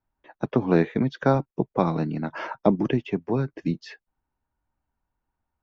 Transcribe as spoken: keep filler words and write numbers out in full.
A tohle je chemická popálenina a bude tě bolet víc.